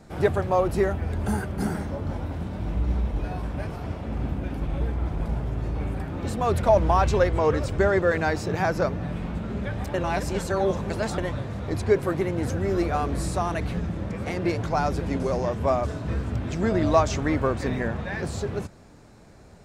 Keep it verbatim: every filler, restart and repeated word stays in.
Different modes here. This mode's called modulate mode. It's very, very nice. It has a an it's good for getting these really um, sonic ambient clouds, if you will, of uh, really lush reverbs in here. Let's, let's